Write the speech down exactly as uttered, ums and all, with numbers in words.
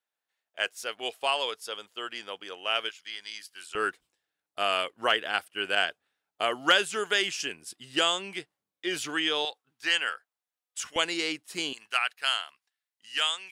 At seven, we'll follow at seven thirty, and there'll be a lavish Viennese dessert uh, right after that. Uh, reservations, Young Israel Dinner, twenty eighteen dot com. Young